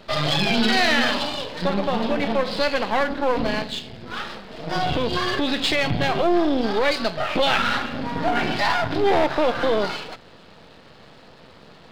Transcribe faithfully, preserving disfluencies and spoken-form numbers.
Yeah. Talk about twenty-four seven hardcore match. Who, who's the champ now? Ooh, right in the butt. Whoa.